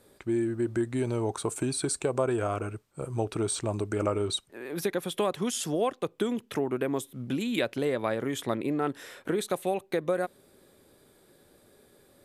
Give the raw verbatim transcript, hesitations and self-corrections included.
Vi, vi bygger ju nu också fysiska barriärer mot Ryssland och Belarus. Vi försöker förstå att hur svårt och tungt tror du det måste bli att leva i Ryssland innan ryska folket börjar